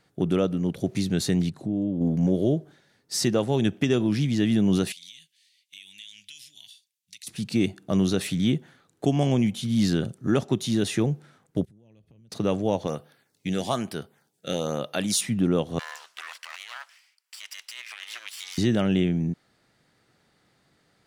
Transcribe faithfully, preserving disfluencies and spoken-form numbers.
au-delà de nos tropismes syndicaux ou moraux, c'est d'avoir une pédagogie vis-à-vis de nos affiliés. Et on est en devoir d'expliquer à nos affiliés comment on utilise leurs cotisations pour pouvoir leur permettre d'avoir une rente euh, à l'issue de leur, de leur carrière qui était, je vais dire, utilisée dans les...